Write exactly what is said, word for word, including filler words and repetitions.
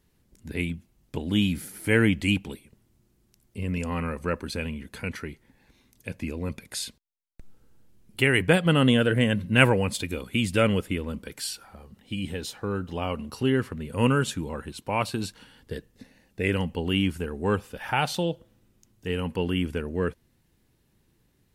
They believe very deeply in the honor of representing your country at the Olympics. Gary Bettman, on the other hand, never wants to go. He's done with the Olympics. Um, he has heard loud and clear from the owners, who are his bosses, that they don't believe they're worth the hassle. They don't believe they're worth